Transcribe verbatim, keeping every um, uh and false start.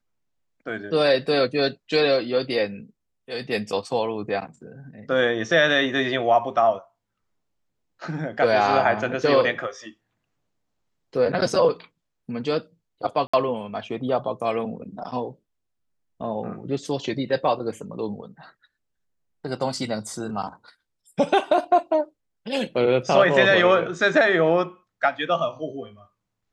对对对对，我觉得觉得有点有一点走错路这样子。哎，对，现在的已经挖不到了，感对觉是还真啊，的是有点就可惜。对那个时候我们就要报告论文嘛，学弟要报告论文，然后哦，我嗯，就说学弟在报这个什么论文啊？这个东西能吃吗？我就超所以现在后悔的。有现在有感觉到很后悔吗？